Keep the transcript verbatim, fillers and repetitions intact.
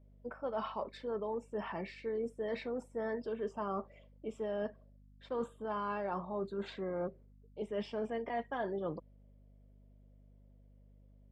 客的好吃的东西还是一些生鲜，就是像一些寿司啊，然后就是一些生鲜盖饭那种东西。